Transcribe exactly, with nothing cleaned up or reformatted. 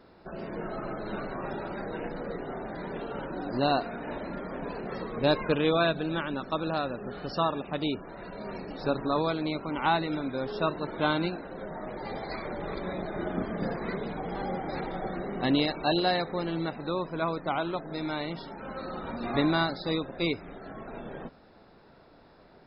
لا، ذاك الرواية بالمعنى قبل هذا في اختصار الحديث. الشرط الأول أن يكون عالما به، والشرط الثاني أن ألا يكون المحذوف له تعلق بما إيش بما سيبقيه.